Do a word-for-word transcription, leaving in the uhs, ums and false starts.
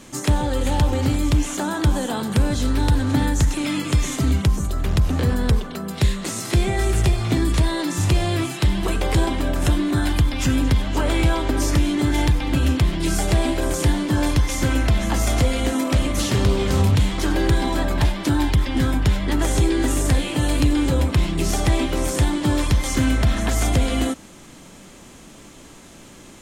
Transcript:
Call it how it is, I know that I'm verging on a mass case. uh, This feeling's getting kinda scary. Wake up from my dream where you're screaming at me. You stay sound asleep, I stay awake so long. Don't know what I don't know, never seen the sight of you though. You stay sound asleep, I stay awake.